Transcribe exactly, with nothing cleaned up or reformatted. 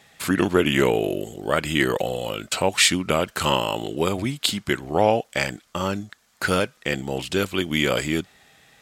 Freedom Radio, right here on talk shoe dot com, where we keep it raw and uncut, and most definitely we are here